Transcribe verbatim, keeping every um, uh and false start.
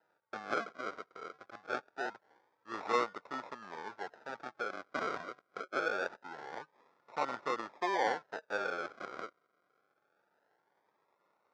twenty thirty-four